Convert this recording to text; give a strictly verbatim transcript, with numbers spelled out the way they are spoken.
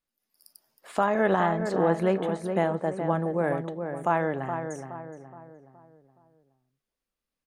Firelands was later spelled as one word, Firelands.